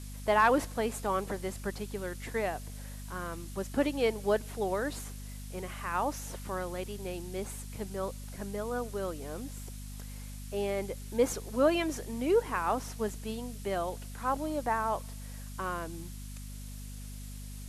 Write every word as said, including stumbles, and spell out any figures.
that I was placed on for this particular trip um, was putting in wood floors in a house for a lady named Miss Camil- Camilla Williams. And Miss Williams' new house was being built probably about um,